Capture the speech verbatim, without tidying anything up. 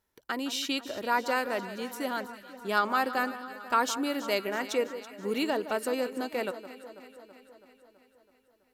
आनी शीख राजा रंजीतसिंहान ह्या मार्गान काश्मीर देगणाचेर घुरी घालपाचो यत्न केलो.